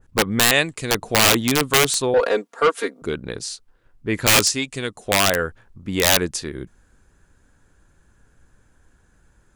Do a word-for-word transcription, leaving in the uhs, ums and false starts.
But man can acquire universal and perfect goodness because he can acquire beatitude.